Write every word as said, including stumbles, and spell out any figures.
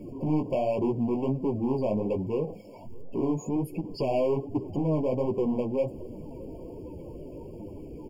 इतनी तारीफ मिलियन पे व्यूज आने लग गए, तो फिर उसकी चाय इतना ज्यादा उतरने लग गया।